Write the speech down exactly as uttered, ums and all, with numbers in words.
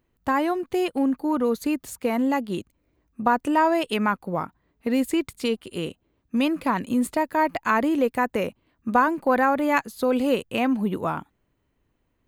ᱛᱟᱭᱚᱢᱛᱮ ᱩᱱᱠᱩ ᱨᱚᱥᱤᱫ ᱥᱠᱮᱱ ᱞᱟᱹᱜᱤᱫ ᱵᱟᱛᱞᱟᱣᱮ ᱮᱢᱟ ᱠᱚᱣᱟ (ᱨᱤᱥᱤᱴ ᱪᱮᱠ ᱮ), ᱢᱮᱱᱠᱷᱟᱱ ᱤᱱᱥᱴᱟᱠᱟᱨᱴ ᱟᱹᱨᱤ ᱞᱮᱠᱟᱛᱮ ᱵᱟᱝ ᱠᱚᱨᱟᱣ ᱨᱮᱭᱟᱜ ᱥᱚᱞᱦᱮ ᱮᱢ ᱦᱩᱭᱩᱜᱼᱟ ᱾